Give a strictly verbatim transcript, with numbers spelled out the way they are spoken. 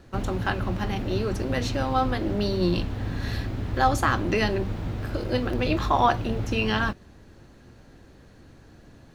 ความสำคัญของแผนกนี้อยู่ซึ่งเป็นเชื่อว่ามันมีแล้วสามเดือนคือเงินมันไม่พอจริงๆอะ